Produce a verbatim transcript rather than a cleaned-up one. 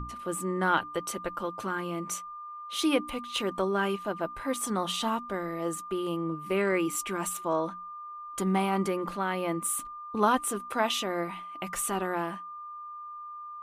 was not the typical client. She had pictured the life of a personal shopper as being very stressful, demanding clients, lots of pressure, et cetera.